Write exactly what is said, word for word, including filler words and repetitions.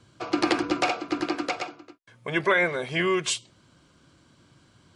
When you're playing a huge